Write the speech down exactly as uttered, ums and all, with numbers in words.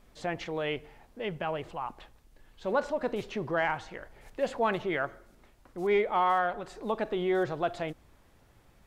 essentially they've belly flopped. So let's look at these two graphs here. This one here, we are, let's look at the years of, let's say,